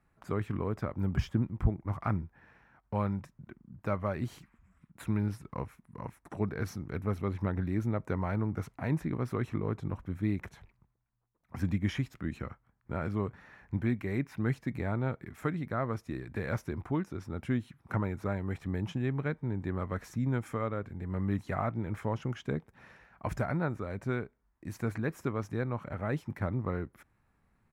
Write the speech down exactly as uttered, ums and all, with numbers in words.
solche Leute ab einem bestimmten Punkt noch an. Und da war ich zumindest auf, aufgrund dessen etwas, was ich mal gelesen habe, der Meinung, das Einzige, was solche Leute noch bewegt, sind die Geschichtsbücher. Ja, also ein Bill Gates möchte gerne, völlig egal, was die, der erste Impuls ist, natürlich kann man jetzt sagen, er möchte Menschenleben retten, indem er Vakzine fördert, indem er Milliarden in Forschung steckt. Auf der anderen Seite ist das Letzte, was der noch erreichen kann, weil